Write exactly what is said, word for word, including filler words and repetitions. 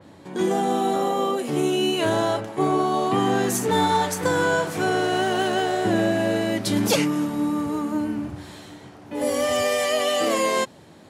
Lo, he abhors not the virgin's womb.